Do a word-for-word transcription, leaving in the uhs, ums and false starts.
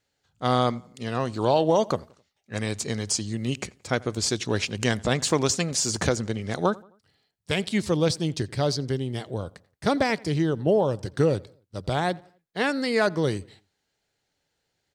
um, you know, you're all welcome. And it's, and it's a unique type of a situation. Again, thanks for listening. This is the Cousin Vinny Network. Thank you for listening to Cousin Vinny Network. Come back to hear more of the good, the bad, and the ugly.